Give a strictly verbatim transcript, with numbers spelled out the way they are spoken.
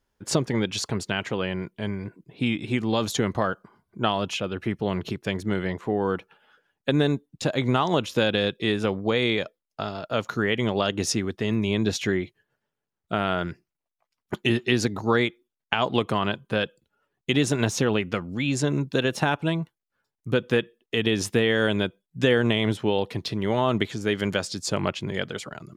It's something that just comes naturally, and, and he, he loves to impart knowledge to other people and keep things moving forward. And then to acknowledge that it is a way uh, of creating a legacy within the industry um, is, is a great outlook on it, that it isn't necessarily the reason that it's happening, but that it is there and that their names will continue on because they've invested so much in the others around them.